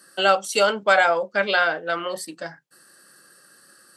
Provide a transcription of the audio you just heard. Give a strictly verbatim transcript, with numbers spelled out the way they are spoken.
la opción para buscar la, la música.